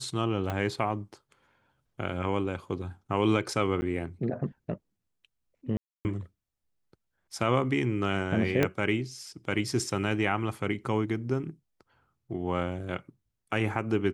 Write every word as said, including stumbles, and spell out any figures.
أرسنال اللي هيصعد آه، هو اللي هياخدها. هقول لك سببي يعني. لا، سببي إن انا هي شايف. باريس باريس السنة دي عاملة فريق قوي جدا، وأي حد